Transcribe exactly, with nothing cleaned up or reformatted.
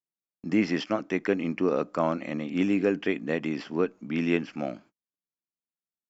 This is not taken into account an illegal trade that is worth billions more.